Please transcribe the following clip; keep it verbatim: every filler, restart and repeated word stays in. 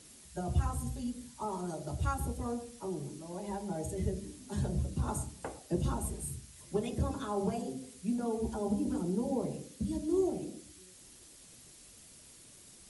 The apostrophe, uh, the apostropher, oh, Lord have mercy, apostles. When they come our way, you know, uh, we annoy. We annoy.